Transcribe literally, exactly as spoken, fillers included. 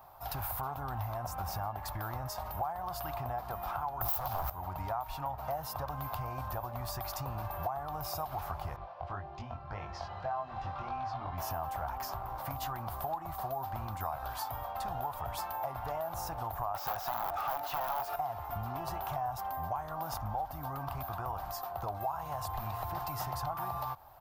To further enhance the sound experience, wirelessly connect a powered subwoofer with the optional S W K W sixteen wireless subwoofer kit for deep bass found in today's movie soundtracks. Featuring forty-four beam drivers, two woofers, advanced signal processing with high channels, and MusicCast wireless multi-room capabilities. The Y S P fifty-six hundred